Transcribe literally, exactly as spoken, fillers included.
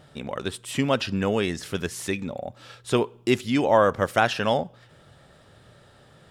anymore. There's too much noise for the signal. So if you are a professional